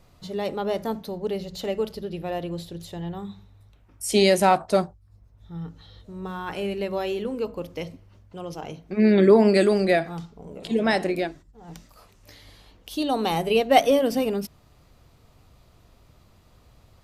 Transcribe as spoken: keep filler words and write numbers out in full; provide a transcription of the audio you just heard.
Ce l'hai, vabbè, tanto pure se ce l'hai corte tu ti fai la ricostruzione, no? Sì, esatto. Ah, ma e le vuoi lunghe o corte? Non lo sai. Mm, lunghe, lunghe, Ah, lunghe, lunghe, lunghe. chilometriche. Ecco. Chilometri, e beh, io lo sai che non